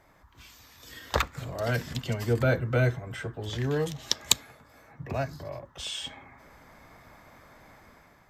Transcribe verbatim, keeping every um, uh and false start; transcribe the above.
All right, can we go back to back on triple zero? Black box.